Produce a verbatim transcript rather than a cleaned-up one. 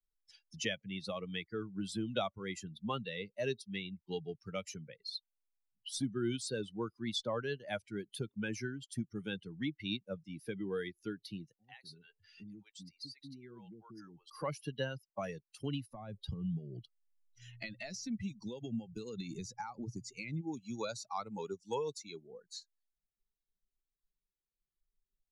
The Japanese automaker resumed operations Monday at its main global production base. Subaru says work restarted after it took measures to prevent a repeat of the February thirteenth accident in which the sixty-year-old worker was crushed to death by a twenty-five ton mold. And S and P Global Mobility is out with its annual U S Automotive Loyalty Awards.